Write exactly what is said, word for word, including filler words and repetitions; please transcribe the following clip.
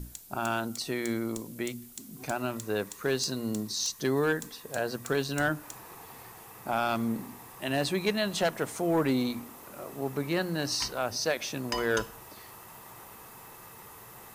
uh, to be kind of the prison steward as a prisoner. Um, and as we get into chapter forty, uh, we'll begin this uh, section where